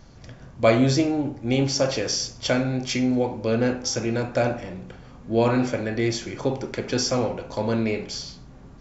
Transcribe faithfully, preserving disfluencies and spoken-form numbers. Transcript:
By using Names such as Chan Cheng Wah Bernard Selena Tan and Warren Fernandez We Hope to capture Some of The Common Names